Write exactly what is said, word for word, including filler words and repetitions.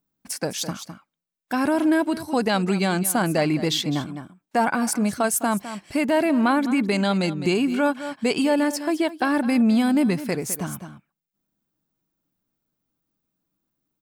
داشتم. قرار نبود خودم روی آن صندلی بشینم. در اصل می‌خواستم پدر مردی به نام دیو را به ایالت‌های غرب میانه بفرستم.